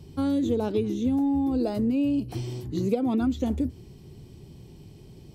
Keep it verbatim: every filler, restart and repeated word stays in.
la région, l'année. J'ai dit, gars, mon âme, j'étais un peu